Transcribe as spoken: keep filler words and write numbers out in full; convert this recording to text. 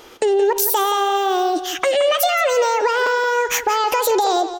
What you say? I'm not your well, well, 'cause you did.